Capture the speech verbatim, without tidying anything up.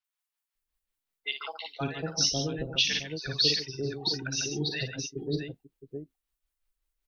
Et quand on parlait d'un six, Michel faisait aussi des oseilles, assez oseilles, assez oseilles.